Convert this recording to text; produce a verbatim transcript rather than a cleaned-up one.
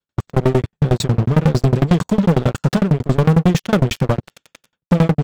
افکار جانور از زندگی خود را در خطر میگذارند و بیشتر میشود و